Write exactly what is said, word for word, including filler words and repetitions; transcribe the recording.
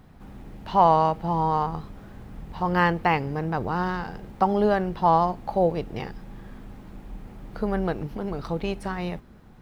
พอพอพองานแต่งมันแบบว่าต้องเลื่อนเพราะโควิดเนี่ยคือมันเหมือนมันเหมือนเขาดีใจอะ